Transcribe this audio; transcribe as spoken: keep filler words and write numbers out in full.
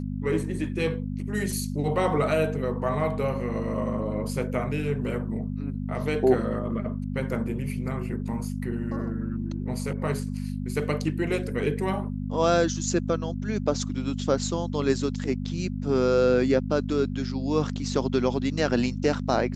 Oui, ils étaient plus probables à être ballon d'or euh, cette année, mais bon, avec Oh, euh, la perte en demi-finale, je pense que on sait pas, je sais pas qui peut l'être. Et toi? ouais, je sais pas non plus, parce que de toute façon, dans les autres équipes, il n'y a pas de, de joueurs qui sortent de l'ordinaire. L'Inter, par